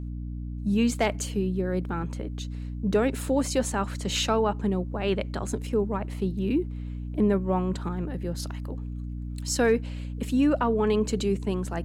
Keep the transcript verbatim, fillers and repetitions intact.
Use that to your advantage. Don't force yourself to show up in a way that doesn't feel right for you in the wrong time of your cycle. So if you are wanting to do things like